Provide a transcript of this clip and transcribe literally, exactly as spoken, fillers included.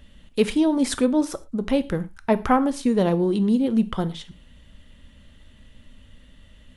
If he only scribbles the paper, I promise you that I will immediately punish him."